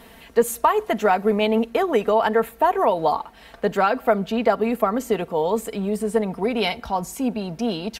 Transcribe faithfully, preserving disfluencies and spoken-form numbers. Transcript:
despite the drug remaining illegal under federal law. The drug from G W Pharmaceuticals uses an ingredient called C B D to